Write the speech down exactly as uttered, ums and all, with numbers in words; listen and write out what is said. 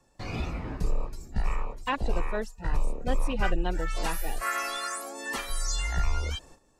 After the first pass, let's see how the numbers stack up.